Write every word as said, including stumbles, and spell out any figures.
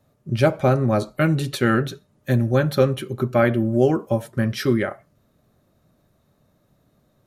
Japan was undeterred and went on to occupy the whole of Manchuria.